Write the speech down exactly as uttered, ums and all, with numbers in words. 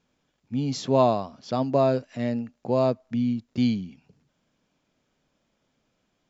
Mee Sua sambal and Kueh Pie Tee